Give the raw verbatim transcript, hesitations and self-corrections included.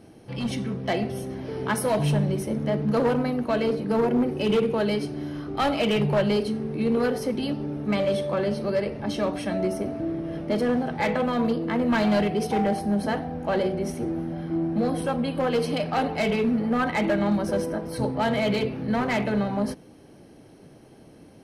Institute types असं option दिसेल. त्यात government college, government added college, unaided college, university manage college वगैरे असे ऑप्शन दिसेल. त्याच्यानंतर ऑटोनॉमी आणि मायनॉरिटी स्टेटसनुसार कॉलेज दिसतील. Most of the college hey unaided, non autonomous असतात. सो अनएडेड, नॉन ऑटोनॉमस